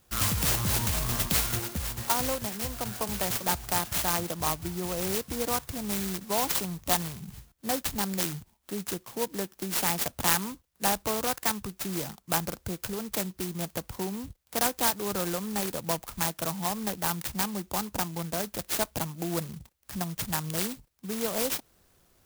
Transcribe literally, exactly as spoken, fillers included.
អស់លោកអ្នកនាងកំពុងតែស្ដាប់ការផ្សាយរបស់ វី អូ เอ ពីរដ្ឋធានី Washington នៅឆ្នាំនេះគឺជាខួបលើកទីสี่สิบห้าដែលពលរដ្ឋកម្ពុជាបានរត់ភៀសខ្លួនចេញពីមាតុភូមិក្រោយការដួលរលំនៃរបបខ្មែរក្រហមនៅដើមឆ្នាំnineteen seventy-nine ក្នុងឆ្នាំនេះ វី អូ เอ